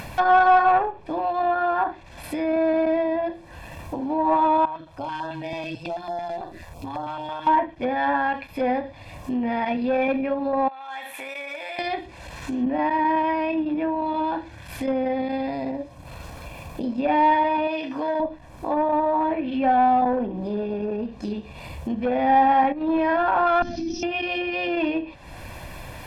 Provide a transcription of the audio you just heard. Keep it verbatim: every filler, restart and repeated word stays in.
多是我没有我的事，没有事，没有事。Jego ożałniki,